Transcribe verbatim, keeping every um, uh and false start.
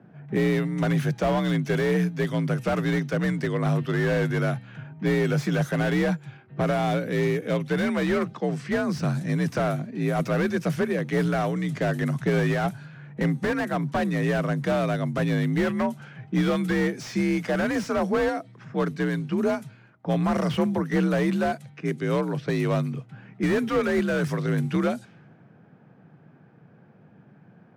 eh, manifestaban el interés de contactar directamente con las autoridades de, la, de las Islas Canarias para eh, obtener mayor confianza en esta, y a través de esta feria, que es la única que nos queda ya en plena campaña, ya arrancada la campaña de invierno, y donde si Canarias se la juega, Fuerteventura con más razón, porque es la isla que peor lo está llevando. Y dentro de la isla de Fuerteventura